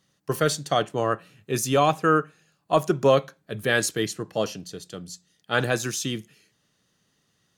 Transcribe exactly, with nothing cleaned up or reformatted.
Professor Tajmar is the author of the book Advanced Space Propulsion Systems and has received